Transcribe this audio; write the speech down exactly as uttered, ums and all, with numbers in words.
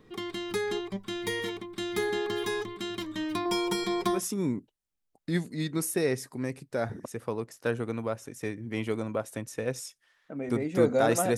Tipo assim, e, e no C S, como é que tá? Você falou que você tá jogando bastante, você vem jogando bastante C S. Eu me Tu, vejo tu tá jogando, mas